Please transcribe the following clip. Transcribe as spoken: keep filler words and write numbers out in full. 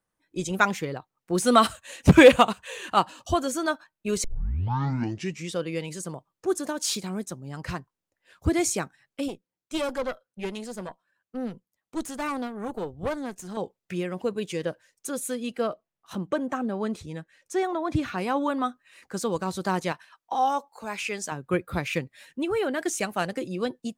已经放学了，不是吗？对啊，啊，或者是呢，有些就举手的原因是什么？不知道其他人会怎么样看，会在想，哎，第二个的原因是什么？嗯，不知道呢。如果问了之后，别人会不会觉得这是一个很笨蛋的问题呢？这样的问题还要问吗？可是我告诉大家 ，all questions are great question。你会有那个想法、那个疑问，一